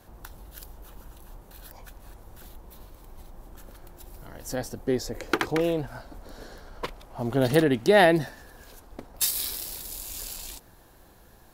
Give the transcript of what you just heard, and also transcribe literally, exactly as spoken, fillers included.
All right, so that's the basic clean. I'm gonna hit it again.